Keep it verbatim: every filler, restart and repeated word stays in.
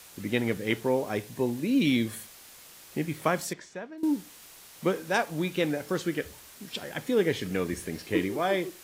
the beginning of April, I believe, maybe five, six, seven. But that weekend, that first weekend, I feel like I should know these things, Katie. Why?